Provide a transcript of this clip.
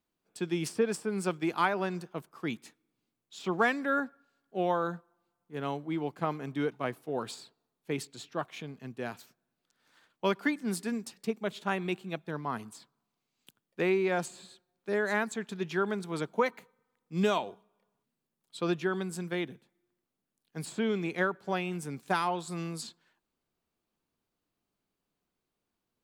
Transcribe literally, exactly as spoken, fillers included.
to the citizens of the island of Crete. Surrender, or, you know, we will come and do it by force, face destruction and death. Well, the Cretans didn't take much time making up their minds. They, uh, their answer to the Germans was a quick no. So the Germans invaded. And soon the airplanes and thousands